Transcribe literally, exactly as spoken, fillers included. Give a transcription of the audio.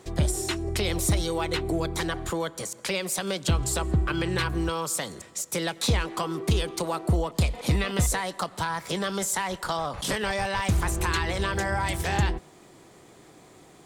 Pest. Claim say you are the goat and a protest. Claim say me drugs up and me have no sense. Still I can't compare to a cokehead. Inna me psychopath, inna me psycho. You know your life a style, inna me rifle.